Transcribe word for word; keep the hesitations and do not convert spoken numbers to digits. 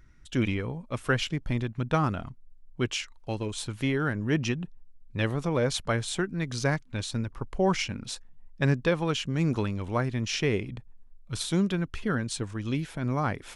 studio a freshly painted Madonna, which, although severe and rigid, nevertheless by a certain exactness in the proportions and a devilish mingling of light and shade, assumed an appearance of relief and life.